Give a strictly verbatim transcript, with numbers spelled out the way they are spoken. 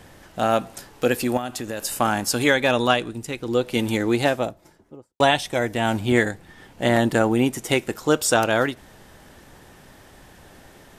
Uh, but if you want to, that's fine. So here I got a light. We can take a look in here. We have a little flash guard down here, and uh, we need to take the clips out. I already